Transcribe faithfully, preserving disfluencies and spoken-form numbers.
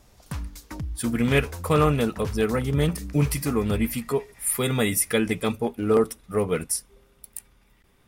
Su primer "Colonel of the Regiment", un título honorífico, fue el mariscal de campo Lord Roberts.